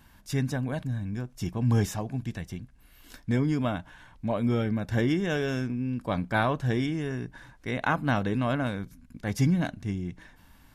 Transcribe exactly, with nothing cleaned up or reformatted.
trên trang web ngân hàng nước chỉ có mười sáu công ty tài chính. Nếu như mà mọi người mà thấy uh, quảng cáo, thấy uh, cái app nào đấy nói là tài chính chẳng hạn thì